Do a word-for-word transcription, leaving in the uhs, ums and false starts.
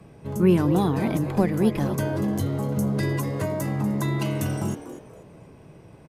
Rio Mar in Puerto Rico.